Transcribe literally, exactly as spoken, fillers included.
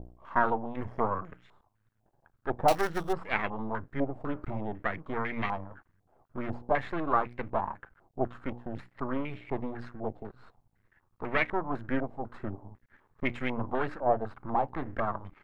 Halloween Horrors. The covers of this album were beautifully painted by Gary Meyer. We especially liked the back, which features three hideous witches. The record was beautiful too, featuring the voice artist Michael Bell